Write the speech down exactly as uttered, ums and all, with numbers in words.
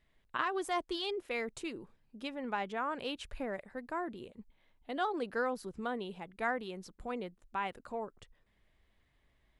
I was at the inn fair, too, given by John H. Parrott, her guardian, and only girls with money had guardians appointed by the court.